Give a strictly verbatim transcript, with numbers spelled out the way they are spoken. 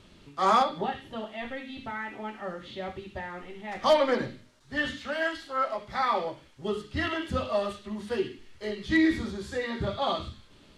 Uh-huh. Whatsoever ye bind on earth shall be bound in heaven. Hold a minute. This transfer of power was given to us through faith. And Jesus is saying to us,